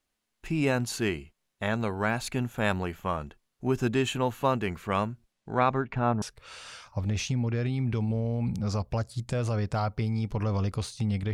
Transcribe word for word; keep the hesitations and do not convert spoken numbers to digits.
P N C, and the Raskin Family Fund, with additional funding from Robert Conrad. A v dnešním moderním domu zaplatíte za vytápění podle velikosti někde